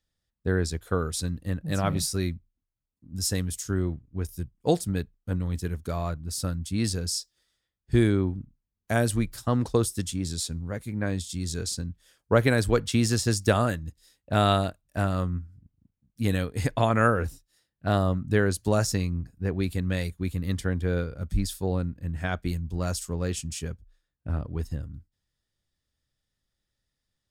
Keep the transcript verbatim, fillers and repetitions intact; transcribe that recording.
there is a curse. And and, and obviously right. the same is true with the ultimate anointed of God, the Son, Jesus, who, as we come close to Jesus and recognize Jesus and recognize what Jesus has done, uh, um, you know, on earth, um, there is blessing that we can make. We can enter into a peaceful and, and happy and blessed relationship uh, with him.